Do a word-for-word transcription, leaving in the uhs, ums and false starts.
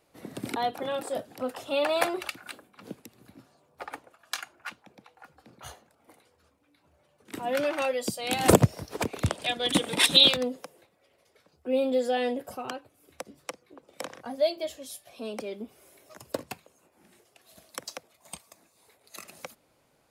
I pronounce it Buchanan. I don't know how to say it. Yeah, but it's a Buchanan green designed clock. I think this was painted.